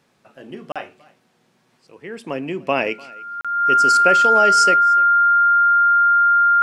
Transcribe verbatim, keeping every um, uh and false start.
a new bike. So here's my new bike. It's a Specialized six